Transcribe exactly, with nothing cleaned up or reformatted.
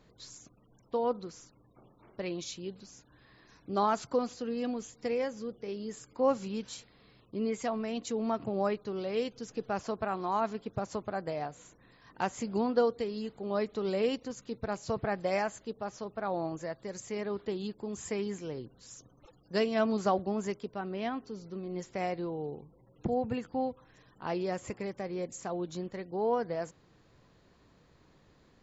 todos preenchidos. Nós construímos três U T Is Covid, inicialmente uma com oito leitos, que passou para nove, que passou para dez. A segunda U T I com oito leitos, que passou para dez, que passou para onze. A terceira U T I com seis leitos. Ganhamos alguns equipamentos do Ministério Público, aí a Secretaria de Saúde entregou, dez